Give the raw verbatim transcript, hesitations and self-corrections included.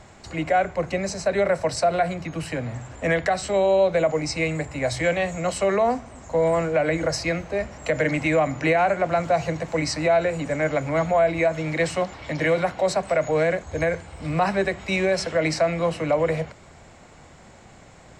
Explicar por qué es necesario reforzar las instituciones. En el caso de la Policía de Investigaciones, no solo con la ley reciente que ha permitido ampliar la planta de agentes policiales y tener las nuevas modalidades de ingreso, entre otras cosas, para poder tener más detectives realizando sus labores.